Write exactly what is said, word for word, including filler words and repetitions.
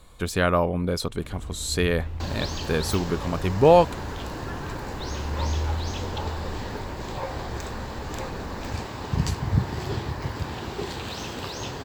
intresserade av om det är så att vi kan få se ett eh, solby komma tillbaka.